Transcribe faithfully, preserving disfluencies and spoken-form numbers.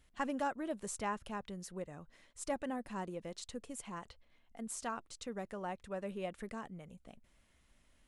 Having got rid of the staff captain's widow, Stepan Arkadyevitch took his hat and stopped to recollect whether he had forgotten anything.